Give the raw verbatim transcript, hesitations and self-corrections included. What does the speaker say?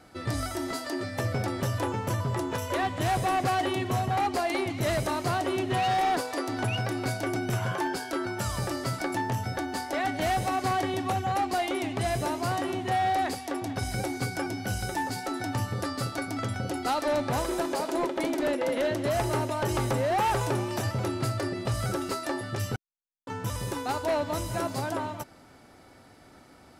जय बाबारी बोलो भाई जय बाबारी जय जय बाबारी बोलो भाई जय बाबारी जय अब भक्त बाबू पीवे रे जय बाबारी जय बाबू बंका बड़ा